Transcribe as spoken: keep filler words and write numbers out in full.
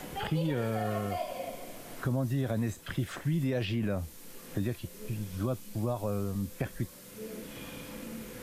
esprit, euh, comment dire, un esprit fluide et agile. C'est-à-dire qu'il doit pouvoir euh, percuter